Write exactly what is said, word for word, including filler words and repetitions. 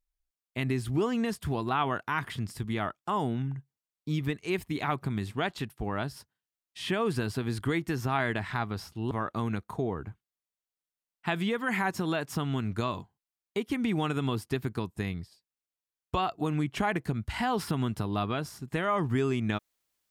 and his willingness to allow our actions to be our own, even if the outcome is wretched for us, shows us of his great desire to have us live our own accord. Have you ever had to let someone go? It can be one of the most difficult things. But when we try to compel someone to love us, there are really no